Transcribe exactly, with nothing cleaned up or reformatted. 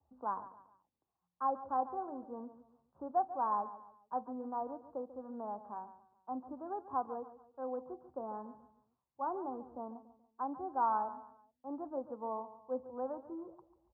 flag. I pledge allegiance to the flag of the United States of America and to the republic for which it stands, one nation, under God, indivisible, with liberty